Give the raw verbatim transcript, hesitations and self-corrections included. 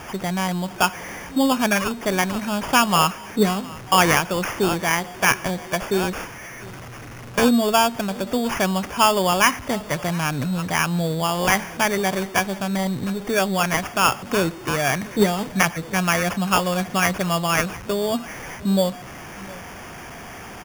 sitä näin, mutta mullahan on itselläni ihan sama ja. ajatus siitä, että, että siis ei mulla välttämättä tuu semmoista halua lähteä tekemään mihinkään muualle. Välillä riittää se, että menen niin työhuoneesta keittiöön näkyttämään, jos mä haluan, että maisema vaihtuu. Mut